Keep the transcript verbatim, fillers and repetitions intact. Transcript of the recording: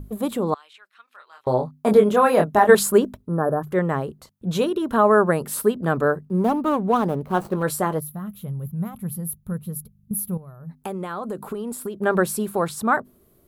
Visualize your comfort level and enjoy a better sleep night after night. J D Power ranks Sleep Number number one in customer satisfaction with mattresses purchased in store. And now the Queen Sleep Number C four Smart